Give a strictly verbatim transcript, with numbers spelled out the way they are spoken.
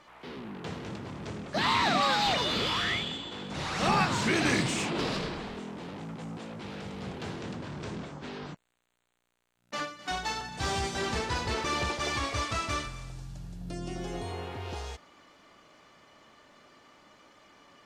Finish!